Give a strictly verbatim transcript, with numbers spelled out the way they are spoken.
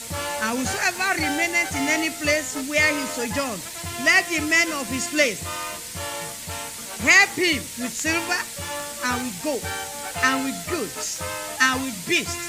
And whosoever remaineth in any place where he sojourned, let the men of his place help him with silver and with gold and with goods and with beasts